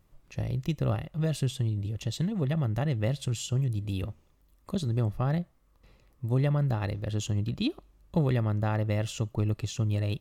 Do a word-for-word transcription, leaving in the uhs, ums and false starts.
Cioè il titolo è verso il sogno di Dio. Cioè se noi vogliamo andare verso il sogno di Dio, cosa dobbiamo fare? Vogliamo andare verso il sogno di Dio o vogliamo andare verso quello che sognerei